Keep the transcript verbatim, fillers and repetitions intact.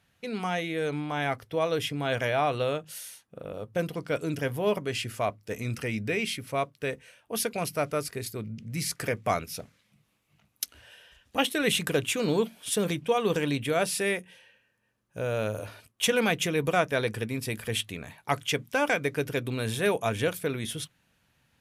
mai, mai actuală și mai reală, pentru că între vorbe și fapte, între idei și fapte, o să constatați că este o discrepanță. Paștele și Crăciunul sunt ritualuri religioase uh, cele mai celebrate ale credinței creștine. Acceptarea de către Dumnezeu a jertfei lui Iisus